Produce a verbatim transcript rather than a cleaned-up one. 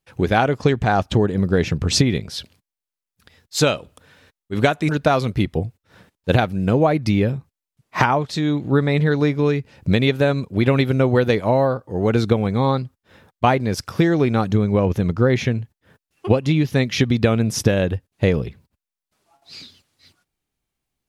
without a clear path toward immigration proceedings. So, we've got these one hundred thousand people that have no idea how to remain here legally. Many of them, we don't even know where they are or what is going on. Biden is clearly not doing well with immigration. What do you think should be done instead, Haley?